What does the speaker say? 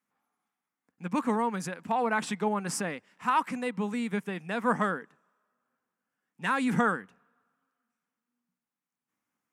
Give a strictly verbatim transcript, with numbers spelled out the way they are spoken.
In the book of Romans, Paul would actually go on to say, how can they believe if they've never heard? Now you've heard.